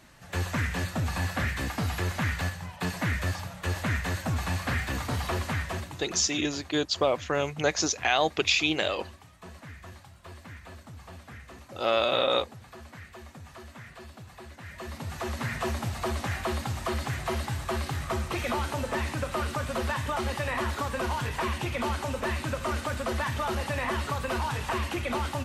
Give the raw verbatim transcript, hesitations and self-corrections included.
I think C is a good spot for him. Next is Al Pacino. Uh,